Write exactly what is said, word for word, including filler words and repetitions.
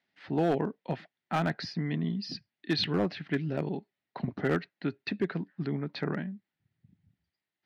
Floor of Anaximenes is relatively level compared to typical lunar terrain.